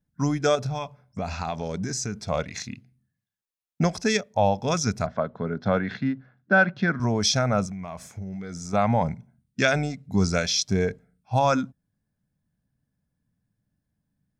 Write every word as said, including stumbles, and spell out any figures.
رویدادها و حوادث تاریخی. نقطه آغاز تفکر تاریخی درک روشن از مفهوم زمان، یعنی گذشته، حال